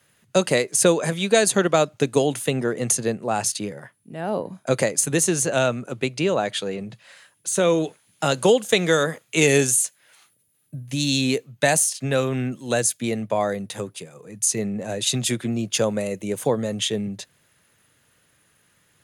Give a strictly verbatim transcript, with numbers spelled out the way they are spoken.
Okay, so have you guys heard about the Goldfinger incident last year? No. Okay, so this is um, a big deal, actually. And so uh, Goldfinger is the best-known lesbian bar in Tokyo. It's in uh, Shinjuku Nichome, the aforementioned